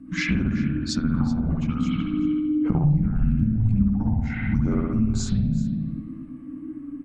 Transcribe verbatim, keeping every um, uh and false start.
Share, said a calm gesture. How near do you think we can approach without being seen?